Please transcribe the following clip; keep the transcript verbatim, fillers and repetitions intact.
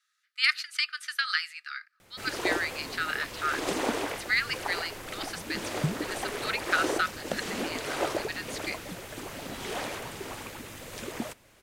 The action sequences are lazy though, almost mirroring each other at times. It's rarely thrilling nor suspenseful, and the supporting cast suffers at the hands of a limited script.